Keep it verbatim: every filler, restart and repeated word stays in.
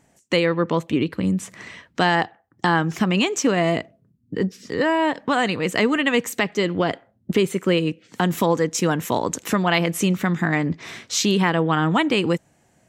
they were both beauty queens. But um, coming into it, uh, well, anyways, I wouldn't have expected what basically unfolded to unfold from what I had seen from her. And she had a one-on-one date with